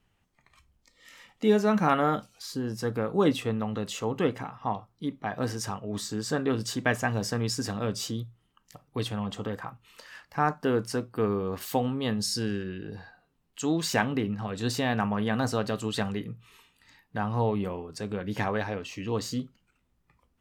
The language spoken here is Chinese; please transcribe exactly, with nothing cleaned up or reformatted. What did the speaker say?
第二张卡呢是这个味全龙的球队卡，哈，一百二十场五十胜六十七败三和，胜率四成二七，味全龙的球队卡，它的这个封面是朱祥林，哈，也就是现在南模一样，那时候叫朱祥林，然后有这个李凯威还有徐若曦。